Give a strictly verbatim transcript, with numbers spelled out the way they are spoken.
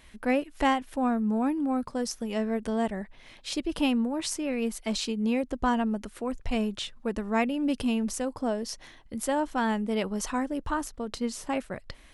great fat form more and more closely over the letter. She became more serious as she neared the bottom of the fourth page, where the writing became so close and so fine that it was hardly possible to decipher it.